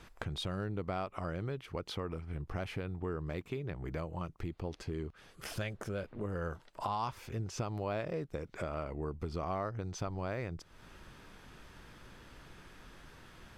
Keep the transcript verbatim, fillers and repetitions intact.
concerned about our image, what sort of impression we're making, and we don't want people to think that we're off in some way, that uh, we're bizarre in some way. And